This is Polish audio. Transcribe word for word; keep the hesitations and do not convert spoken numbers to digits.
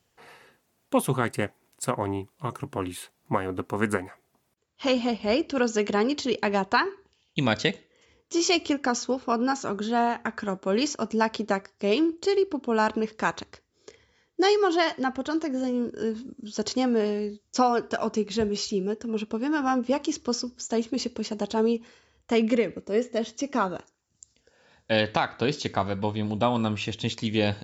Posłuchajcie, co oni o Akropolis mają do powiedzenia. Hej, hej, hej, tu Rozegrani, czyli Agata i Maciek. Dzisiaj kilka słów od nas o grze Akropolis od Lucky Duck Game, czyli popularnych kaczek. No i może na początek, zanim zaczniemy, co te, o tej grze myślimy, to może powiemy Wam, w jaki sposób staliśmy się posiadaczami tej gry, bo to jest też ciekawe. E, tak, to jest ciekawe, bowiem udało nam się szczęśliwie